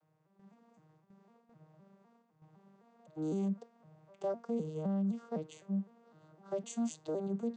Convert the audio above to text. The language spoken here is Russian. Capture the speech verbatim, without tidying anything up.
Нет, так и я не хочу. Хочу что-нибудь